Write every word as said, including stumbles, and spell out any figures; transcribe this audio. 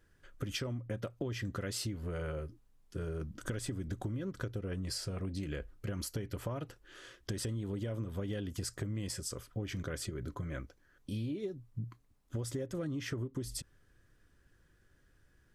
Причем это очень красивая красивый документ, который они соорудили, прям state of art, то есть они его явно ваяли несколько месяцев, очень красивый документ. И после этого они еще выпустили